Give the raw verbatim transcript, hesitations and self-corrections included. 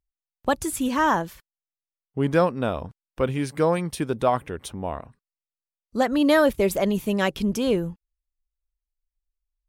What does he have? We don't know, but he's going to the doctor tomorrow. Let me know if there's anything I can do.